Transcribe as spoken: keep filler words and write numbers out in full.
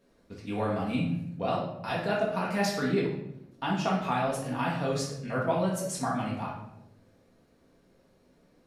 with your money? Well, I've got the podcast for you. I'm Sean Piles, and I host NerdWallet's Smart Money Pod.